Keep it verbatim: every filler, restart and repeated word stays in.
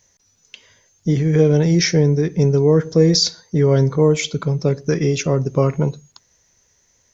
If you have an issue in the in the workplace, you are encouraged to contact the H R department.